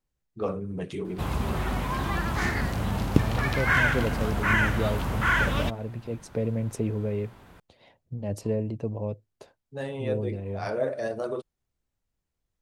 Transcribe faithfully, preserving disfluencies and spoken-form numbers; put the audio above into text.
Government बची होगी। तो अपना तो बचा ही नहीं गया उसमें, आर बी के एक्सपेरिमेंट से ही होगा ये, नेचुरली तो बहुत नहीं, ये वो हो देख जाएगा। अगर ऐसा कुछ